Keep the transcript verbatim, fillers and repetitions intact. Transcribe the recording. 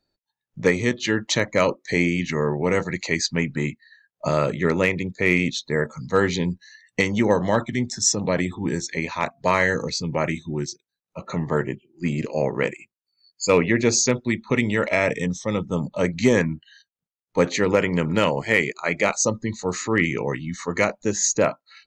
They hit your checkout page or whatever the case may be, uh, your landing page, their conversion, and you are marketing to somebody who is a hot buyer or somebody who is a converted lead already. So you're just simply putting your ad in front of them again, but you're letting them know, hey, I got something for free, or you forgot this step,